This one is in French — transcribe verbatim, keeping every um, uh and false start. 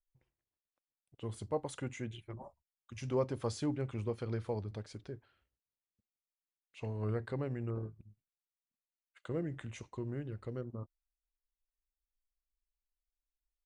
Genre, c'est pas parce que tu es différent que tu dois t'effacer ou bien que je dois faire l'effort de t'accepter. Genre, il y a quand même une, quand même une culture commune, il y a quand même...